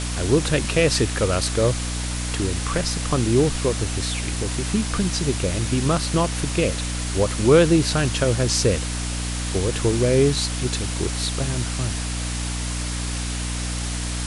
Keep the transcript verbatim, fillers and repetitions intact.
I will take care, said Carrasco, to impress upon the author of the history that if he prints it again, he must not forget what worthy Sancho has said, for it will raise it a good span higher.